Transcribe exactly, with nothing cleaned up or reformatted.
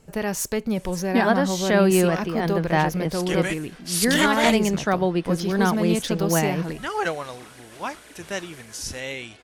Teraz spätne pozerám yeah, a hovorím si, ako dobre, že sme to urobili. You're not getting in trouble because we're not wasting away. No, I don't want to. What did that even say?